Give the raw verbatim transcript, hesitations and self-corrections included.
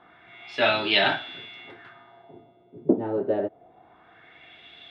So, yeah. Now that that